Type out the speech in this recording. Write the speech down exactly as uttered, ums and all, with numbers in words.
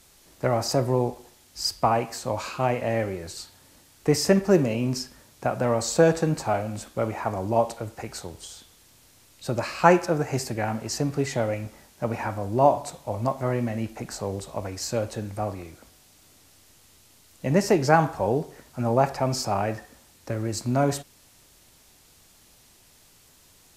there are several spikes or high areas. This simply means that there are certain tones where we have a lot of pixels. So the height of the histogram is simply showing that we have a lot or not very many pixels of a certain value. In this example, on the left hand side, there is no